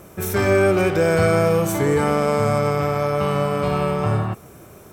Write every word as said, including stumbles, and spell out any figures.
Philadelphia.